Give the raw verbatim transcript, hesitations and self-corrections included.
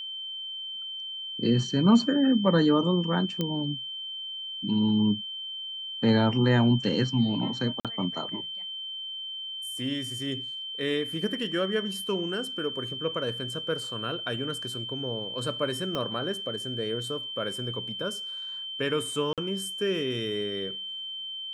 Este, no sé, para llevarlo al rancho, mm, pegarle a un tesmo, no sé, para espantarlo. Sí, sí, sí. Eh, fíjate que yo había visto unas, pero por ejemplo para defensa personal hay unas que son como, o sea, parecen normales, parecen de Airsoft, parecen de copitas, pero son este,